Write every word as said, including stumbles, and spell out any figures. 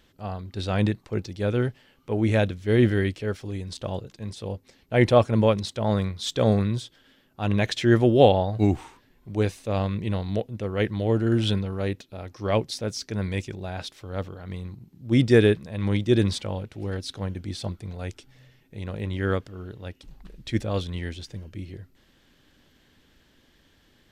um, designed it, put it together, but we had to very, very carefully install it. And so now you're talking about installing stones on an exterior of a wall. Oof. With um, you know mo the right mortars and the right uh, grouts, that's going to make it last forever. I mean, we did it, and we did install it to where it's going to be something like, you know, in Europe or like two thousand years, this thing will be here.